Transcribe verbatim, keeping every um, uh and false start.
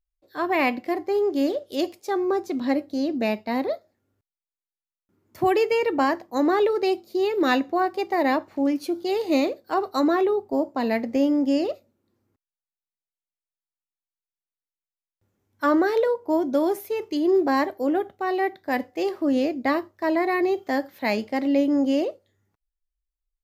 अब ऐड कर देंगे एक चम्मच भर के बैटर। थोड़ी देर बाद अमालू देखिए मालपुआ के तरह फूल चुके हैं। अब अमालू को पलट देंगे। अमालू को दो से तीन बार उलट पलट करते हुए डार्क कलर आने तक फ्राई कर लेंगे।